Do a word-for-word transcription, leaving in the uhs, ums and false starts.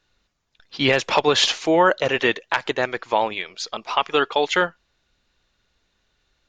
He has published four edited academic volumes on popular culture.